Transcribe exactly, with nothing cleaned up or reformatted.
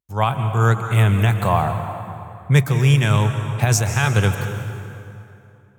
Rottenberg am Neckar. Michelino has a habit of